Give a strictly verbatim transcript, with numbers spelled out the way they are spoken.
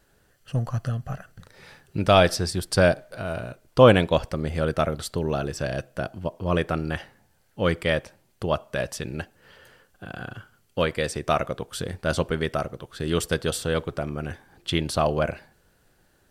sun kate on parempi. No, tämä on itse asiassa just se äh, toinen kohta, mihin oli tarkoitus tulla, eli se, että va- valita ne oikeat tuotteet sinne äh, oikeisiin tarkoituksiin tai sopiviin tarkoituksiin. Just, että jos on joku tämmöinen gin sour